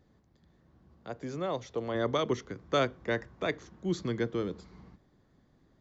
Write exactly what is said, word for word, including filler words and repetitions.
А ты знал, что моя бабушка так как так вкусно готовит?